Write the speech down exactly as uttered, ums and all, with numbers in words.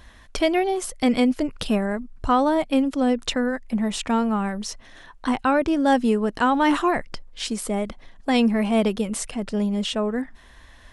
Tenderness and infant care, Paula enveloped her in her strong arms. "I already love you with all my heart," she said, laying her head against Catalina's shoulder.